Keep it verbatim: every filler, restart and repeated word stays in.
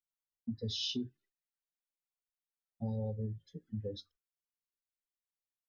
The ship, however, took rest.